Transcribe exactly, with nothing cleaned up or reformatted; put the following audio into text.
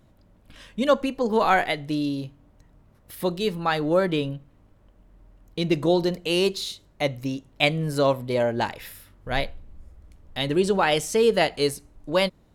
You know, people who are at the, forgive my wording, in the golden age, at the ends of their life, right? And the reason why I say that is when